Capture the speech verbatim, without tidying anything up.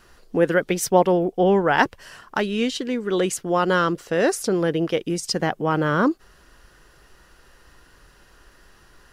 whether it be swaddle or wrap, I usually release one arm first and let him get used to that one arm.